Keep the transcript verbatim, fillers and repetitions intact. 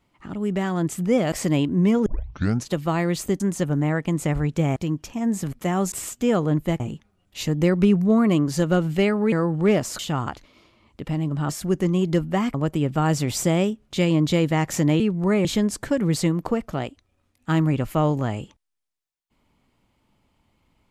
How do we balance this and eight million against a virus that tens of Americans every day, tens of thousands still infected? Should there be warnings of a very risk shot? Depending on how with the need to vaccinate, what the advisors say, J and J vaccinations could resume quickly. I'm Rita Foley.